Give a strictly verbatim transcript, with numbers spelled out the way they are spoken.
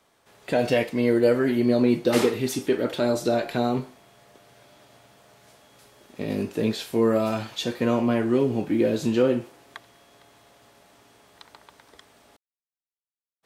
contact me or whatever, email me, Doug at hissy fit reptiles dot com. And thanks for uh, checking out my room. Hope you guys enjoyed.